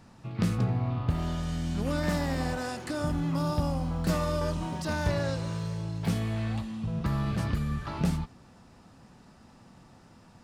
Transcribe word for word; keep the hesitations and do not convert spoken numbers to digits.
When I come home cold and tired,